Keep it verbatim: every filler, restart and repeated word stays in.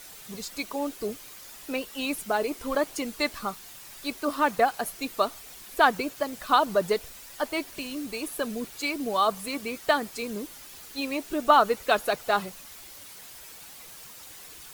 ਦ੍ਰਿਸ਼ਟੀਕੋਣ ਤੋਂ, ਮੈਂ ਇਸ ਬਾਰੇ ਥੋੜ੍ਹਾ ਚਿੰਤਤ ਹਾਂ ਕੀ ਤੁਹਾਡਾ ਅਸਤੀਫਾ ਸਾਡੇ ਤਨਖਾਹ ਬਜਟ ਅਤੇ ਟੀਮ ਦੇ ਸਮੁੱਚੇ ਮੁਆਵਜ਼ੇ ਦੇ ਢਾਂਚੇ ਨੂੰ ਕਿਵੇਂ ਪ੍ਰਭਾਵਿਤ ਕਰ ਸਕਦਾ ਹੈ।